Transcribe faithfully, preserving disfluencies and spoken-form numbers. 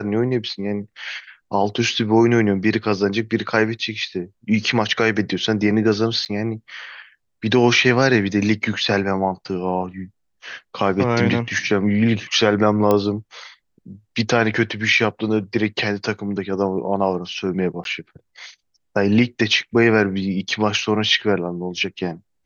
Niye oynayabilirsin yani? Altı üstü bir oyun oynuyorsun. Biri kazanacak, biri kaybedecek işte. İki maç kaybediyorsan diğerini kazanırsın yani. Bir de o şey var ya, bir de lig yükselme mantığı. Aa, y- kaybettim, lig Aynen. düşeceğim. Lig yükselmem lazım. Bir tane kötü bir şey yaptığında direkt kendi takımındaki adamı ana avrat sövmeye başlıyor. Yani ligde çıkmayı ver, bir iki maç sonra çıkıver lan, ne olacak yani.